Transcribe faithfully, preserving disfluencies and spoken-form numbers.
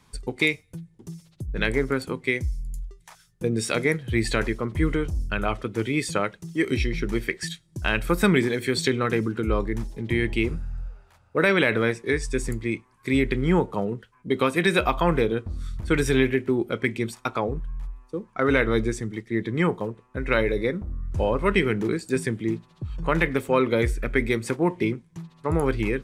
OK. Then again press OK. Then just again restart your computer, and after the restart, your issue should be fixed. And for some reason, if you're still not able to log in into your game, what I will advise is just simply create a new account, because it is an account error, so it is related to Epic Games account. So I will advise just simply create a new account and try it again. Or what you can do is just simply contact the Fall Guys Epic Games support team from over here,